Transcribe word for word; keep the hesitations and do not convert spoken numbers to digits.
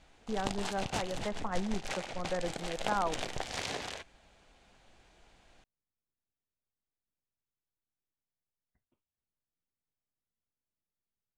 E às vezes ela saía até faísca quando era de metal.